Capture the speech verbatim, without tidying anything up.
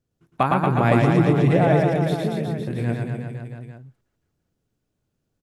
pago mais de vinte reais, tá ligado?